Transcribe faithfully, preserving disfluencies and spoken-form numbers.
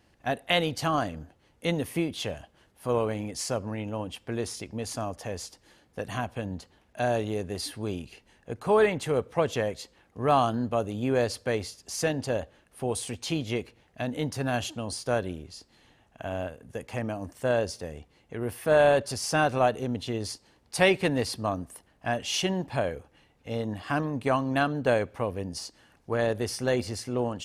At any time in the future, following its submarine-launched ballistic missile test that happened earlier this week, according to a project run by the U S-based Center for Strategic and International Studies uh, that came out on Thursday. It referred to satellite images taken this month at Sinpo in Hamgyongnam-do province, where this latest launch